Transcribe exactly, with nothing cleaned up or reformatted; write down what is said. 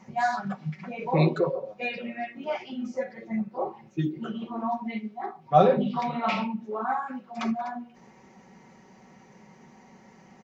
llaman. Llegó, el primer día y se presentó sí. y dijo no venía, ¿vale? Ni cómo iba a puntuar, ni cómo nada.